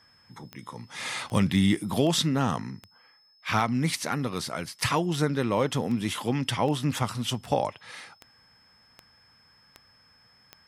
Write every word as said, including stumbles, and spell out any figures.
im Publikum. Und die großen Namen haben nichts anderes als tausende Leute um sich rum, tausendfachen Support.